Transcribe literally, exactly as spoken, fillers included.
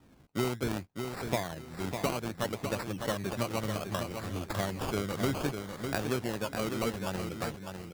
will be fine. The Saudi public investment fund is not running out of money anytime soon at Moosey, and we're going to get loads of money.